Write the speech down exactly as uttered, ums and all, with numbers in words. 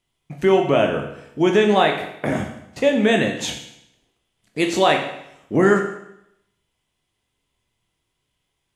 feel better. Within like ten minutes, it's like we're